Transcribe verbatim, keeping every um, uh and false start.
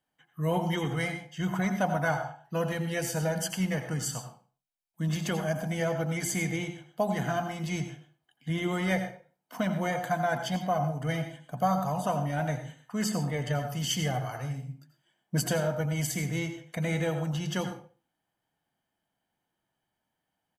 ရိုးမြို့တွင်ယူကရိန်းသမ္မတဗလော်ဒီမီယာဇယ်လန်စကီနှင့်တွေ့ဆုံဝန်ကြီးချုပ်အန်သိုနီ အယ်ဘနီစီသည်ပုပ်ရဟန်းမင်းကြီးလီယိုရဲ့ဖွင့်ပွဲအခမ်းအနားကျင်းပမှုတွင်ကမ္ဘာခေါင်းဆောင်များနှင့်တွေ့ဆုံခဲ့ကြောင်းသိရှိရပါသည်မစ္စတာအယ်ဘနီစီသည်ကနေဒါဝန်ကြီးချုပ်